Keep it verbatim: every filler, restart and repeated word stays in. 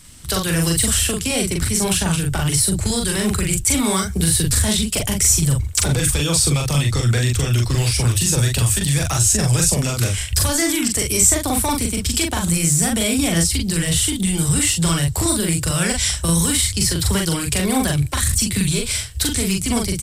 de la voiture choquée a été prise en charge par les secours, de même que les témoins de ce tragique accident. Belle frayeur ce matin à l'école Belle Étoile de Collonges-sur-Lotise avec un fait divers assez invraisemblable. Trois adultes et sept enfants ont été piqués par des abeilles à la suite de la chute d'une ruche dans la cour de l'école. Ruche qui se trouvait dans le camion d'un particulier. Toutes les victimes ont été